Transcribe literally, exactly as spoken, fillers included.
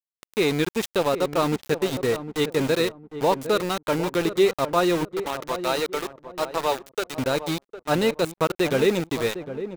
ನಿರ್ದಿಷ್ಟವಾದ ಪ್ರಾಮುಖ್ಯತೆ ಇದೆ, ಏಕೆಂದರೆ ಬಾಕ್ಸರ್ನ ಕಣ್ಣುಗಳಿಗೆ ಅಪಾಯ ಉಂಟು ಮಾಡುವ ಗಾಯಗಳು ಅಥವಾ ಒತ್ತಡದಿಂದಾಗಿ ಅನೇಕ ಸ್ಪರ್ಧೆಗಳೇ ನಿಂತಿವೆ.